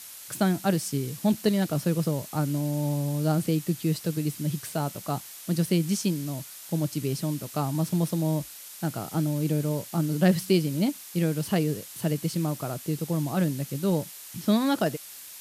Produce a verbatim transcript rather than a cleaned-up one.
くさんあるし、本当になんかそれこそ、あのー、男性育休取得率の低さとか、女性自身のこうモチベーションとか、まあ、そもそもなんかあのいろいろあのライフステージにねいろいろ左右されてしまうからっていうところもあるんだけど、その中で